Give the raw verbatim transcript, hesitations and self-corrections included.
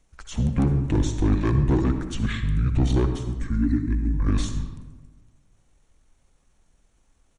Zudem das Dreiländereck zwischen Niedersachsen, Thüringen und Hessen.